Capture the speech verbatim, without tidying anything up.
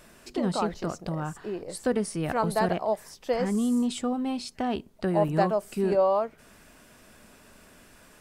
意識のシフトとは、ストレスや恐れ、他人に証明したいという欲求